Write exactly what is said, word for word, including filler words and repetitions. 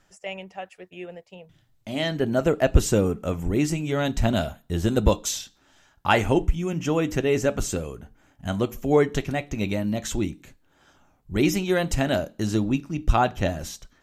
staying in touch with you and the team. And another episode of Raising Your Antenna is in the books. I hope you enjoyed today's episode and look forward to connecting again next week. Raising Your Antenna is a weekly podcast